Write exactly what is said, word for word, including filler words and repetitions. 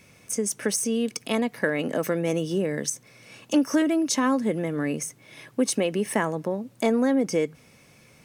perceived and occurring over many years, including childhood memories, which may be fallible and limited.